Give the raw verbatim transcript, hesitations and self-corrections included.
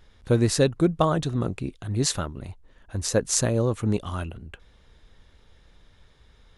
So they said goodbye to the monkey and his family and set sail from the island.